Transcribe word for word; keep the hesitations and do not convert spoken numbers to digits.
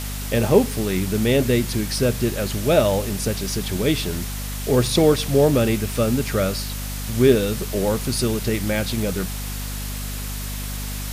and hopefully the mandate to accept it as well in such a situation, or source more money to fund the trust with or facilitate matching other